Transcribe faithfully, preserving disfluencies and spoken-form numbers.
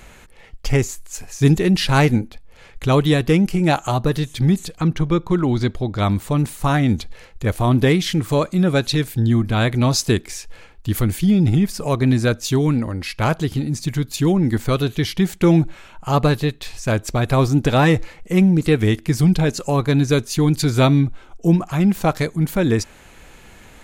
Tests sind entscheidend. Claudia Denkinger arbeitet mit am Tuberkuloseprogramm von FIND, der Foundation for Innovative New Diagnostics. Die von vielen Hilfsorganisationen und staatlichen Institutionen geförderte Stiftung arbeitet seit zweitausenddrei eng mit der Weltgesundheitsorganisation zusammen, um einfache und verlässliche